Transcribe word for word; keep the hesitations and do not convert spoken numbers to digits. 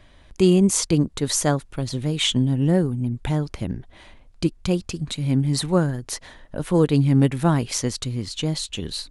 The instinct of self-preservation alone impelled him, dictating to him his words, affording him advice as to his gestures.